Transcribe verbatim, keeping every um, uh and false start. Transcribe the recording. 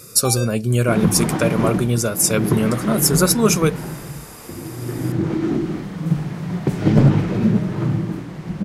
созданная Генеральным секретарем Организации Объединенных Наций, заслуживает